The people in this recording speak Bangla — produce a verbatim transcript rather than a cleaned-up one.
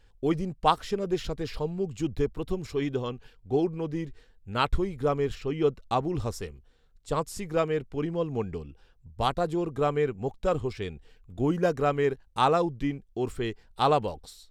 ওইদিন পাক সেনাদের সাথে সম্মুখ যুদ্ধে প্রথম শহীদ হন গৌরনদীর নাঠৈ গ্রামের সৈয়দ আবুল হাসেম, চাঁদশী গ্রামের পরিমল মণ্ডল, বাটাজোর গ্রামের মোক্তার হোসেন, গৈলা গ্রামের আলাউদ্দিন ওরফে আলা বক্স